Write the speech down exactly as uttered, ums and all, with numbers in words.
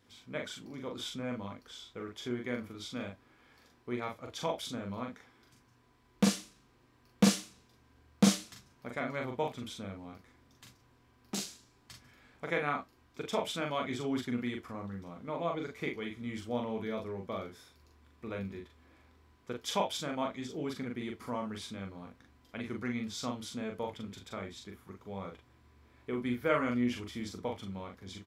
Next we got the snare mics. There are two again for the snare. We have a top snare mic. Okay, and we have a bottom snare mic. Okay, now the top snare mic is always going to be your primary mic. Not like with a kick where you can use one or the other or both blended. The top snare mic is always going to be your primary snare mic, and you can bring in some snare bottom to taste if required. It would be very unusual to use the bottom mic as your